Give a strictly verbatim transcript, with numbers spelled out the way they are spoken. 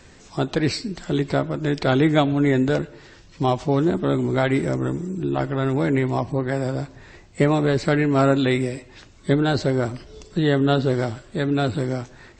પાંત્રીસ ચાલીસ ચાલીસ ગામોની અંદર માફો ને ગાડી આપણે લાકડાનું હોય ને એ માફો કહેતા હતા, એમાં બેસાડીને મહારાજ લઈ જાય. એમના સગા, પછી એમના સગા, એમના સગા,